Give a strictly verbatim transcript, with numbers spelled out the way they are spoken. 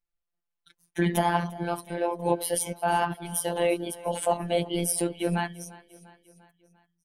Plus tard, lorsque leur groupe se sépare, ils se réunissent pour former les Subyumans.